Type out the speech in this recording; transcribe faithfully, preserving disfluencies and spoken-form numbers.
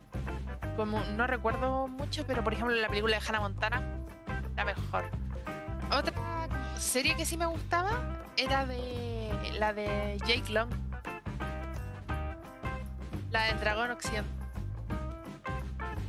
como no recuerdo mucho, pero por ejemplo la película de Hannah Montana, la mejor. Otra serie que sí me gustaba era de la de Jake Long, la del dragón occidental.